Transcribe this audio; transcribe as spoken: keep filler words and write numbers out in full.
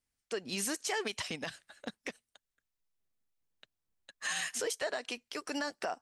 と譲っちゃうみたいな。そしたら結局なんか、